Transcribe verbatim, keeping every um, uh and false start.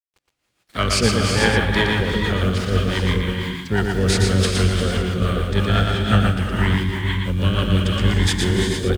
I was saying that I did it for maybe three or four semesters, but uh, did not earn a degree. My mom went to beauty school, but